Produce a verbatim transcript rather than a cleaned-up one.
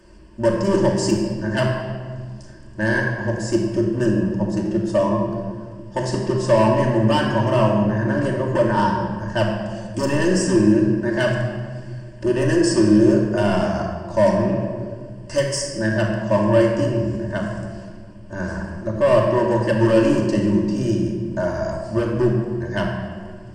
บทที่หกสิบนะครับนะ หกสิบจุดหนึ่ง หกสิบจุดสอง หกสิบจุดสองเนี่ยหมู่บ้านของเรานะนักเรียนก็ควรอ่านนะครับอยู่ในหนังสือนะครับอยู่ในหนังสืออ่าของ text นะครับของ writing นะครับอ่าแล้วก็ตัว vocabulary จะอยู่ที่อ่า workbook นะครับ